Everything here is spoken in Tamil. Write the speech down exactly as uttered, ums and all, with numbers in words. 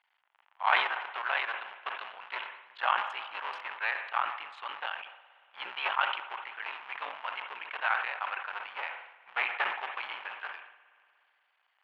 ஆயிரத்தி தொள்ளாயிரத்தி முப்பத்தி மூன்றில் ஜான்சி ஹீரோஸ் என்ற சாந்தின் சொந்த அணி இந்திய ஹாக்கி போட்டிகளில் மிகவும் மதிப்புமிக்கதாக அவர் கருதிய பெய்டன் கோப்பையை வென்றது.